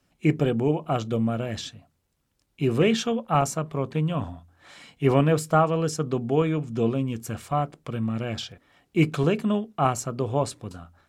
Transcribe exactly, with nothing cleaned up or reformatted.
і прибув аж до Мареші. І вийшов Аса проти нього, і вони вставилися до бою в долині Цефат при Мареші. І кликнув Аса до Господа,